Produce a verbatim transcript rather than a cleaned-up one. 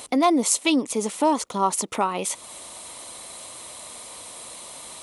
And then the Sphinx is a first-class surprise.